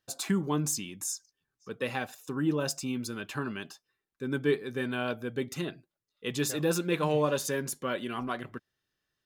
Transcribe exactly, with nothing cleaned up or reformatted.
two one seeds, but they have three less teams in the tournament than the than uh, the Big Ten. It just yeah. it doesn't make a whole lot of sense. But you know, I'm not going to